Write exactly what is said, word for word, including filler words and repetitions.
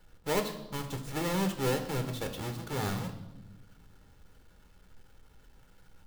But after three hours' work over such article hour,